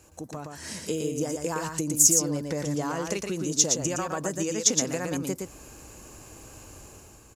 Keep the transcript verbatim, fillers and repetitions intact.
e di attenzione per gli altri, quindi c'è di roba da dire, ce n'è veramente